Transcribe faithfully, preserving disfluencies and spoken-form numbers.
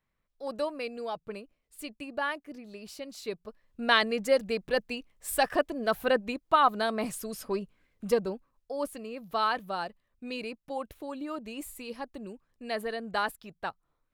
ਉਦੋਂ ਮੈਨੂੰ ਆਪਣੇ ਸਿਟੀਬੈਂਕ ਰਿਲੇਸ਼ਨਸ਼ਿਪ ਮੈਨੇਜਰ ਦੇ ਪ੍ਰਤੀ ਸਖ਼ਤ ਨਫ਼ਰਤ ਦੀ ਭਾਵਨਾ ਮਹਿਸੂਸ ਹੋਈ ਜਦੋਂ ਉਸ ਨੇ ਵਾਰ ਵਾਰ ਮੇਰੇ ਪੋਰਟਫੋਲੀਓ ਦੀ ਸਿਹਤ ਨੂੰ ਨਜ਼ਰਅੰਦਾਜ਼ ਕੀਤਾ